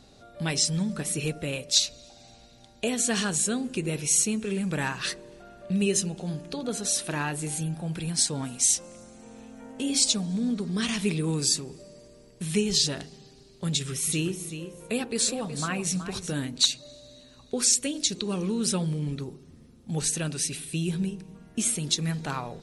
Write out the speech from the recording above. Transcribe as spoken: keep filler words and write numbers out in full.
mas nunca se repete. Essa razão que deve sempre lembrar, mesmo com todas as frases e incompreensões. Este é um mundo maravilhoso. Veja, onde você é a pessoa mais importante. Ostente tua luz ao mundo, mostrando-se firme e sentimental.